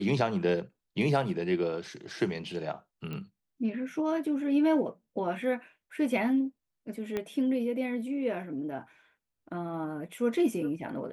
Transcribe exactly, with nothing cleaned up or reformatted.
影响你的影响你的这个睡睡眠质量。嗯，你是说，就是因为我我是睡前就是听这些电视剧啊什么的，呃，说这些影响的我的